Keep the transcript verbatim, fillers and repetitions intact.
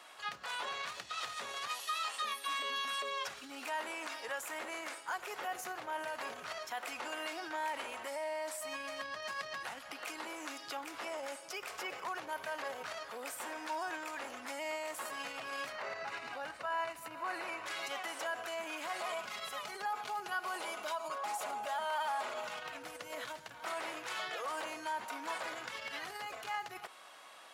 निगाली रसेली आँखी तार सुरमा लगी छाती गुली मारी देसी लाल टिकली चमके चिक चिक उड़ना तले होश मोर उड़ी नेसी बोल पाए सी बोली जेते जाते ही हले सतिला पोंगा बोली भाबुती सुगा इंदी दे हाथ कोरी डोरी नाथी मोती दिल क्या